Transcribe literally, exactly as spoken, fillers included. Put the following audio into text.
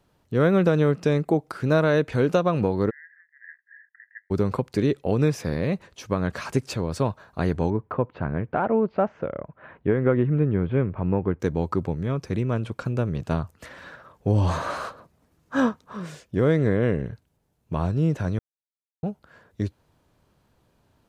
여행을 다녀올 땐 꼭 그 나라의 별다방 머그를 오던 컵들이 어느새 주방을 가득 채워서 아예 머그컵 장을 따로 쌌어요. 여행 가기 힘든 요즘 밥 먹을 때 머그 보며 대리만족한답니다. 와, 여행을 많이 다녀, 어?